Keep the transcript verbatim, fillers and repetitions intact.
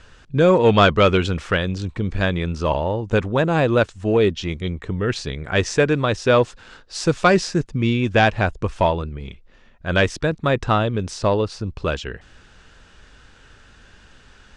Know, O my brothers and friends and companions all, that when I left voyaging and commercing, I said in myself, Sufficeth me that hath befallen me, and I spent my time in solace and pleasure.